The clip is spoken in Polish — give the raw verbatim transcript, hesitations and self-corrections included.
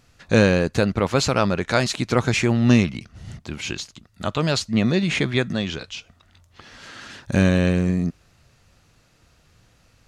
ten profesor amerykański trochę się myli tym wszystkim. Natomiast nie myli się w jednej rzeczy.